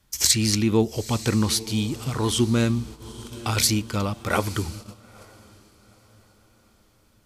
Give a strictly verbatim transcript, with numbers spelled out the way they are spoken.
střízlivou opatrností a rozumem a říkala pravdu.